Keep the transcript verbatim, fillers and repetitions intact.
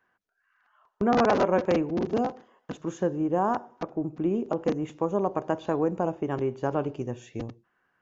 Una vegada recaiguda, es procedirà a complir el que disposa l'apartat següent per a finalitzar la liquidació.